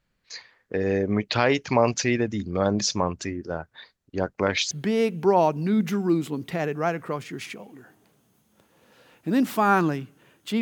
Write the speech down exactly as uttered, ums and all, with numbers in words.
e, müteahhit mantığıyla değil, mühendis mantığıyla yaklaştı. Big, broad, New Jerusalem tatted right across your shoulder. And then finally,